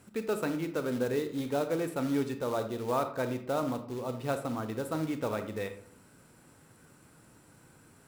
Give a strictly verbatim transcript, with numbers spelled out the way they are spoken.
ಸಂಸ್ಕೃತ ಸಂಗೀತವೆಂದರೆ ಈಗಾಗಲೇ ಸಂಯೋಜಿತವಾಗಿರುವ ಕಲಿತ ಮತ್ತು ಅಭ್ಯಾಸ ಮಾಡಿದ ಸಂಗೀತವಾಗಿದೆ.